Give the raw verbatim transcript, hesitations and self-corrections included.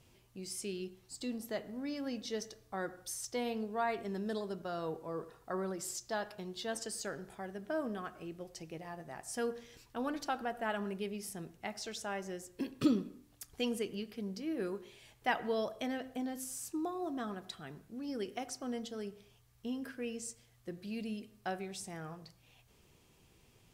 You see students that really just are staying right in the middle of the bow or are really stuck in just a certain part of the bow, not able to get out of that. So I want to talk about that. I want to give you some exercises, things that you can do that will, in a, in a small amount of time, really exponentially increase the beauty of your sound